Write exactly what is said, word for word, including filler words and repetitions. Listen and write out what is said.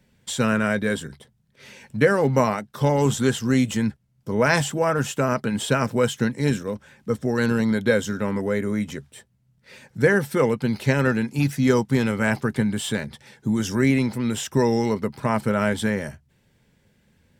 Sinai Desert. Darrell Bock calls this region the last water stop in southwestern Israel before entering the desert on the way to Egypt. There Philip encountered an Ethiopian of African descent who was reading from the scroll of the prophet Isaiah.